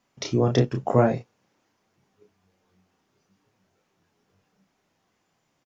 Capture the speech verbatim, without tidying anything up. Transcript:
He wanted to cry.